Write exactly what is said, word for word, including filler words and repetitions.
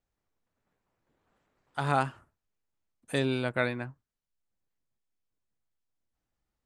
Ajá, el, la Karina.